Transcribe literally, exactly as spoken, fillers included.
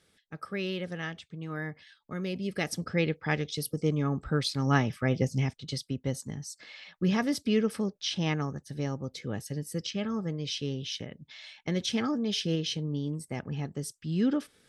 a creative, an entrepreneur, or maybe you've got some creative projects just within your own personal life, right? It doesn't have to just be business. We have this beautiful channel that's available to us, and it's the channel of initiation. And the channel of initiation means that we have this beautiful